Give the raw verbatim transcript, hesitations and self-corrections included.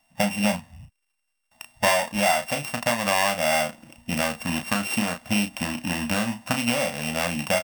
Thanks again. Well, yeah, thanks for coming on. Uh, you know, for your first year of Peak, you're, you're doing pretty good. You know, you got